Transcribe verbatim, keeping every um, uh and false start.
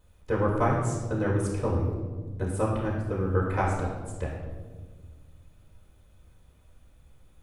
There were fights and there was killing, and sometimes the river cast out its dead.